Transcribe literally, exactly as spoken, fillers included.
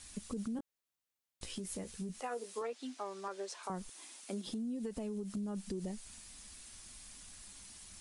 I could not, he said, without breaking our mother's heart, and he knew that I would not do that.